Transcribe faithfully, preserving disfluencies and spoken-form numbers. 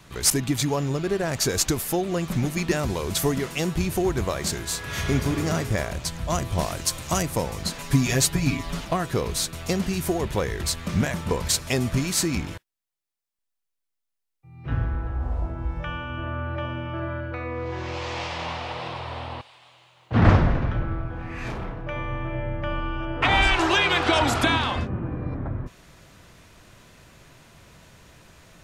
that gives you unlimited access to full-length movie downloads for your M P four devices, including iPads, iPods, iPhones, P S P, Arcos, M P four players, MacBooks, and P C. And Lehman goes down!